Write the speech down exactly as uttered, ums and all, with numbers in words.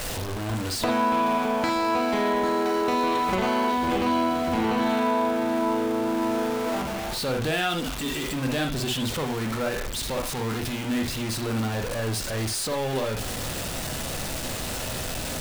all around us. So down in the down position is probably a great spot for it if you need to use Lemonade as a solo.